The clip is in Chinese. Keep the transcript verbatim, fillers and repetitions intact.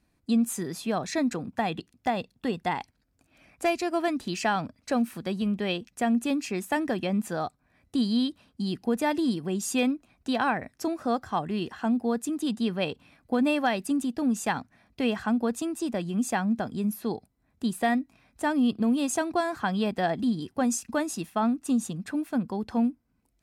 因此需要慎重待待对待。在这个问题上，政府的应对将坚持三个原则：第一，以国家利益为先；第二，综合考虑韩国经济地位、国内外经济动向对韩国经济的影响等因素；第三，将与农业相关行业的利益关系关系方进行充分沟通。